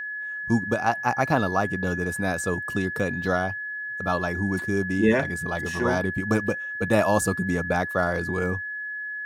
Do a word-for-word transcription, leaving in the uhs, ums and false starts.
Who but I I I kinda like it though that it's not so clear cut and dry about, like, who it could be, Yeah, like, it's, like, for a sure. variety of people, but but but that also could be a backfire as well.